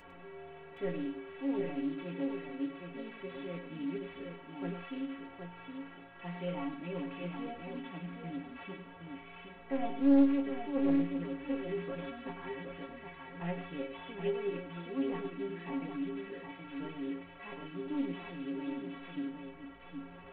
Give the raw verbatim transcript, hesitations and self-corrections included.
这里妇人这个词意思是女子或妻子或妻子，它虽然没有直接翻译成母亲，但因为这个妇人有自己所生的儿子，而且是一位抚养婴孩的女子，所以她一定是一位母亲。